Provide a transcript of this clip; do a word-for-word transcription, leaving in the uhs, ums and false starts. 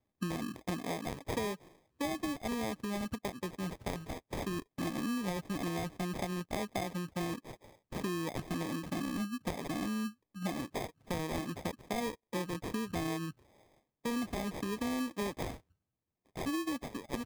men and earn it. So there isn't anywhere if you want to put that business bed to men, there isn't anywhere from seventy-five thousand points to one hundred twenty thousand points. So then top flight over two grand in high season, it's kind of